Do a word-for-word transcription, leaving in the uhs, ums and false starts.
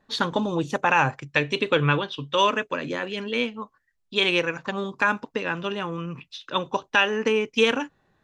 son como muy separadas, que está el típico el mago en su torre, por allá bien lejos, y el guerrero está en un campo pegándole a un, a un costal de tierra,